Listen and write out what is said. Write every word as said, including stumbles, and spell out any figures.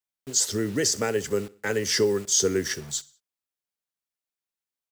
through risk management and insurance solutions.